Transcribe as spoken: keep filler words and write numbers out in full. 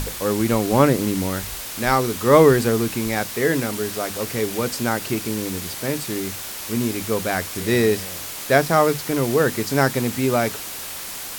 or we don't want it anymore. Now the growers are looking at their numbers like, okay, what's not kicking in the dispensary? We need to go back to this. That's how it's going to work. It's not going to be like,